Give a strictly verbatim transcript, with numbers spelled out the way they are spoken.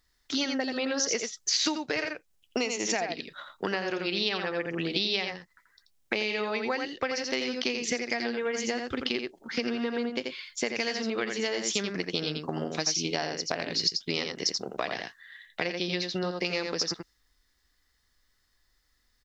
tienda al menos es súper necesario. Una droguería, una verdulería. Pero igual, por eso te digo que cerca de la universidad, porque genuinamente cerca de las universidades siempre tienen como facilidades para los estudiantes, como para, para que ellos no tengan pues